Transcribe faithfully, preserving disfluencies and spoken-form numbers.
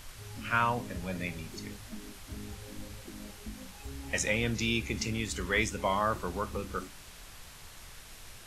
how and when they need to. As A M D continues to raise the bar for workload performance,